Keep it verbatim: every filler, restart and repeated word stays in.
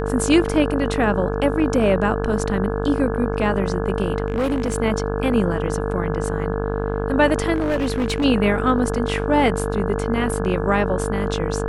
Since you've taken to travel every day about post time, an eager group gathers at the gate, waiting to snatch any letters of foreign design. And by the time the letters reach me, they are almost in shreds through the tenacity of rival snatchers.